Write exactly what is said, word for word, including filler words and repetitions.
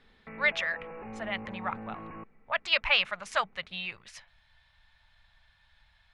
"Richard," said Anthony Rockwell, "what do you pay for the soap that you use?"